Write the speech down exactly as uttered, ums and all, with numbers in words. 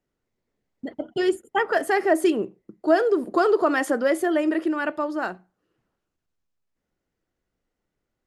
Eu- Sabe, sabe que assim, quando, quando começa a doer, você lembra que não era pra usar.